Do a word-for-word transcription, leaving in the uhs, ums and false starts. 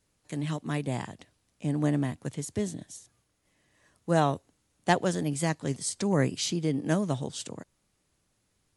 and help my dad in Winnemac with his business. Well, that wasn't exactly the story. She didn't know the whole story.